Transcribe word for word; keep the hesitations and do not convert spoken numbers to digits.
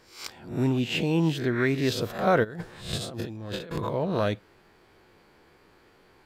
When we change the radius of cutter to something more typical, like